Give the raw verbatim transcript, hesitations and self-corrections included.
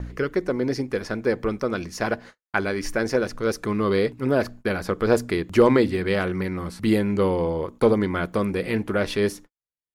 Creo que también es interesante de pronto analizar a la distancia las cosas que uno ve. Una de las sorpresas que yo me llevé, al menos viendo todo mi maratón de Entourage, es